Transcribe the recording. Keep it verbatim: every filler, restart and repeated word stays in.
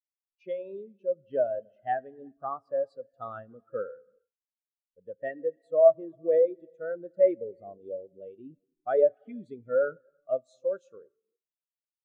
Change of judge having in process of time occurred. The defendant saw his way to turn the tables on the old lady by accusing her of sorcery.